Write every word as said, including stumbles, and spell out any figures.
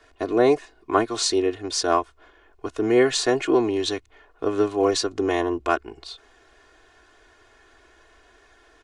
At length Michael seated himself, with the mere sensual music of the voice of the man in buttons.